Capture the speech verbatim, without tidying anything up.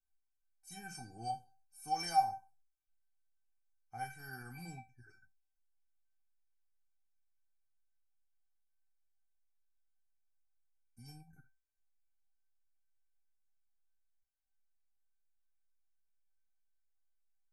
金属、塑料还是木质？银质。